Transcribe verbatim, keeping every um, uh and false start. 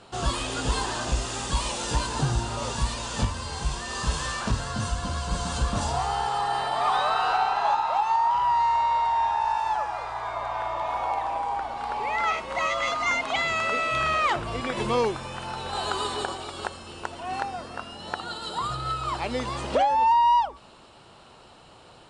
Move. I need security.